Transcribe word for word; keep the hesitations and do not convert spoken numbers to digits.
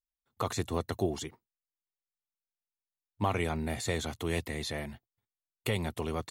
kaksituhattakuusi. Marianne seisahtui eteiseen. Kengät olivat